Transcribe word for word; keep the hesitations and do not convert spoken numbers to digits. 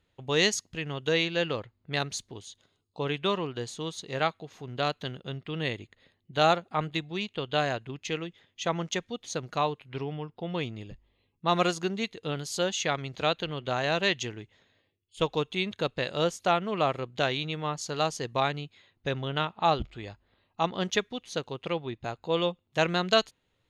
Băiesc prin odăile lor, mi-am spus. Coridorul de sus era cufundat în întuneric, dar am dibuit odaia ducelui și am început să-mi caut drumul cu mâinile. M-am răzgândit însă și am intrat în odaia regelui, socotind că pe ăsta nu l-ar răbda inima să lase banii pe mâna altuia. Am început să cotrobui pe acolo, dar mi-am dat